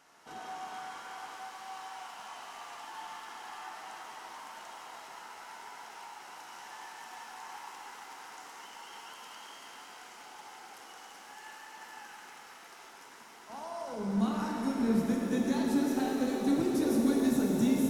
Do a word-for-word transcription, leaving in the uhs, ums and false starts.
Oh my goodness, the, the dancers have been, do we just witness a decent